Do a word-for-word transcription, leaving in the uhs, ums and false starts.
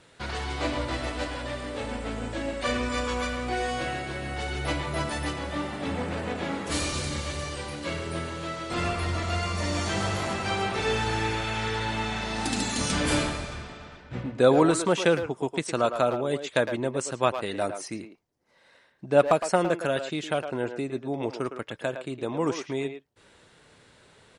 د ولسمشر حقوقي سلاکار وایي چې کابینه به سبا ته اعلان سي. د پاکستان د کراچۍ ښار ته نږدې د دوو موټرو په ټکر کې د مړو شمېر